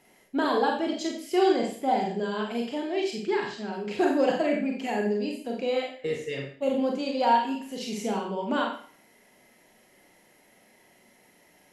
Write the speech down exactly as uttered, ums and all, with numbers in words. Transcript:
Ma la percezione esterna è che a noi ci piace anche lavorare il weekend, visto che Sì, sì. per motivi a X ci siamo, ma